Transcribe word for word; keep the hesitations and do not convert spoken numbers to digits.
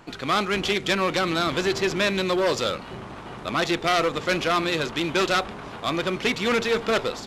Commander-in-Chief General Gamelin visits his men in the war zone. The mighty power of the French army has been built up on the complete unity of purpose.